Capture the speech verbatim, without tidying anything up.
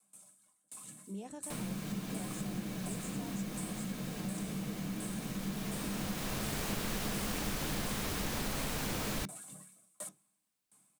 Mehrere Mitglieder seiner